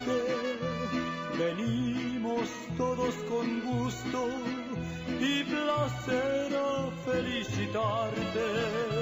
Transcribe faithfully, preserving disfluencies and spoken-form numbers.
venimos todos con gusto y placer a felicitarte.